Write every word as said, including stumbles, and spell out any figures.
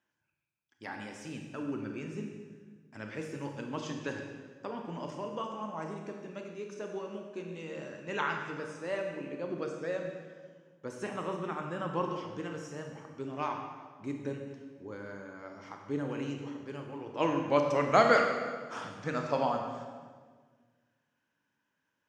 يعني ياسين اول ما بينزل انا بحس انه الماتش انتهى. طبعا كنا اطفال بقى طبعا وعايزين الكابتن ماجد يكسب وممكن نلعن في بسام واللي جابوا بسام، بس احنا غصب عننا برضو حبينا بسام وحبينا رعب جدا وحبينا وليد وحبينا نقول له ضربة النمر، حبينا طبعا